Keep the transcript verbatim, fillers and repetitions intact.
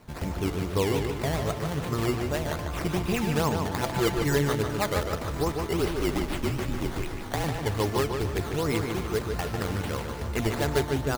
including Vogue, Elle, and Marie Claire. She became known after appearing on the cover of Sports Illustrated in T V and for her work with Victoria's Secret as an angel. In December two thousand